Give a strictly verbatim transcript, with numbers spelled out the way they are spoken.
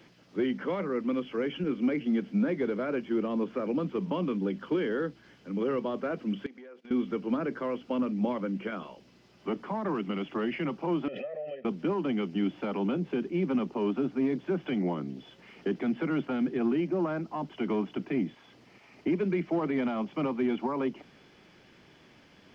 The Carter administration is making its negative attitude on the settlements abundantly clear, and we'll hear about that from C B S News diplomatic correspondent Marvin Cowell. The Carter administration opposes not only the building of new settlements, it even opposes the existing ones. It considers them illegal and obstacles to peace. Even before the announcement of the Israeli